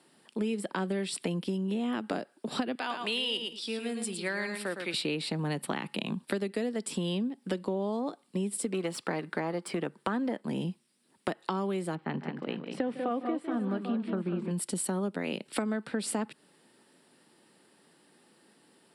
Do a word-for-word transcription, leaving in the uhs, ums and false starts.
leaves others thinking, yeah, but what about, about me? me? Humans, Humans yearn, yearn for appreciation when it's lacking. For the good of the team, the goal needs to be to spread gratitude abundantly, but always authentically. So, so focus, focus on looking for reasons to celebrate. From a perception